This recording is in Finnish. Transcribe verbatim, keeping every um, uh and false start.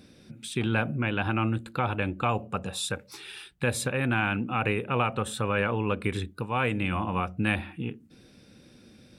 sillä meillähän on nyt kahden kauppa tässä. Tässä enää Ari Alatossava ja Ulla Kirsikka Vainio ovat ne,